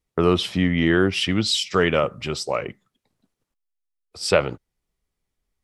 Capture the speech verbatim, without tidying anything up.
for those few years, she was straight up just like seven.